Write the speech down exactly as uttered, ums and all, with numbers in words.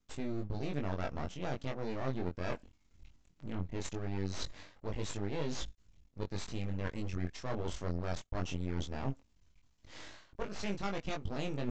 to believe in all that much. Yeah, I can't really argue with that. You know, history is what history is with this team and their injury troubles for the last bunch of years now. But at the same time, I can't blame them